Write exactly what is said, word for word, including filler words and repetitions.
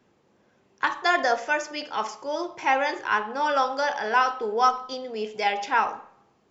After the first week of school, parents are no longer allowed to walk in with their child.